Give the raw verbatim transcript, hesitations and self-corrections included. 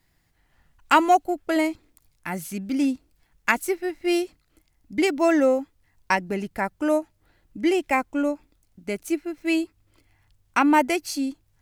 amɔkukple azibli atiƒiƒi blibolo agbelikaklo blikaklo detiƒiƒi amadetsi